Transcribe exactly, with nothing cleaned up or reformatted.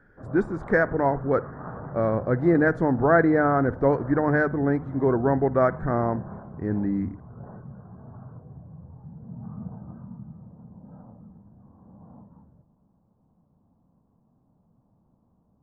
This is capping off what, uh, again, that's on Brighteon. If, if you don't have the link, you can go to rumble dot com in the